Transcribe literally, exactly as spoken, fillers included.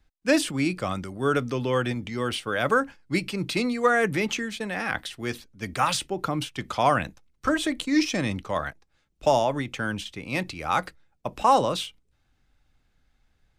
This week on The Word of the Lord Endures Forever, we continue our adventures in Acts with the gospel comes to Corinth, persecution in Corinth. Paul returns to Antioch, Apollos